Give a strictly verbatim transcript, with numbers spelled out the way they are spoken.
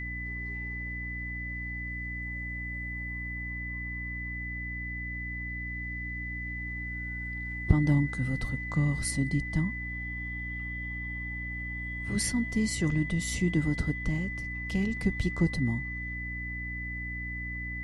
Pendant que votre corps se détend, vous sentez sur le dessus de votre tête quelques picotements.